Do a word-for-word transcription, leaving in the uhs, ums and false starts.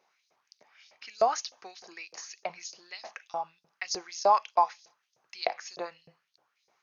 He lost both legs and his left arm as a result of the accident.